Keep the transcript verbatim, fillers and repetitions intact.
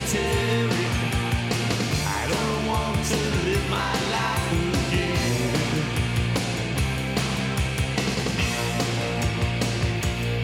cemetery. I don't want to live my life again.